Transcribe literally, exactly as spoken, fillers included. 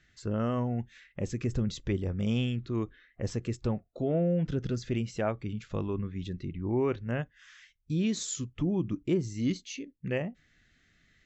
essa questão de espelhamento, essa questão contra-transferencial que a gente falou no vídeo anterior, né? Isso tudo existe, né?